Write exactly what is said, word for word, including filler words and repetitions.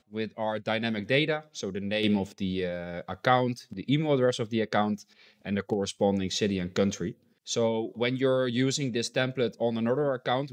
with our dynamic data, so the name of the uh, account, the email address of the account, and the corresponding city and country. So when you're using this template on another account,